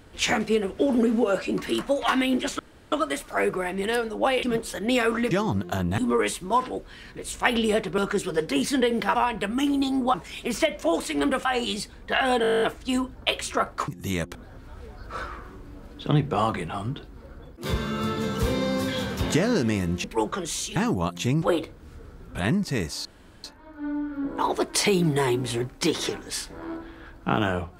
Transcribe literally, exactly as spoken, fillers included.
champion of ordinary working people. I mean, just look at this programme, you know, and the way it implements the neoliberal John, uh, humorous model. Its failure to workers with a decent income by a demeaning one, instead forcing them to phase to earn a few extra... The up. It's only bargain hunt. Jeremy and now watching Wait. Apprentice. All the team names are ridiculous. I know.